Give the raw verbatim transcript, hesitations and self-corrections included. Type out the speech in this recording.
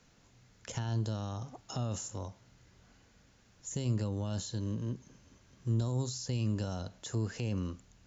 kind of thing was nothing to him.